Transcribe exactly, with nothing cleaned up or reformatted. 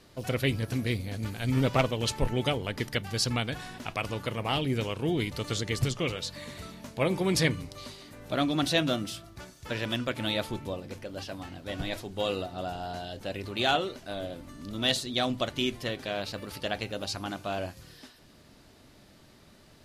Altra feina també en, en una part de l'esport local aquest cap de setmana, a part del Carnaval i de la Rua i totes aquestes coses. Per on comencem? Per on comencem, doncs? Precisament perquè no hi ha futbol aquest cap de setmana. Bé, no hi ha futbol a la territorial, eh, només hi ha un partit que s'aprofitarà aquest cap de setmana per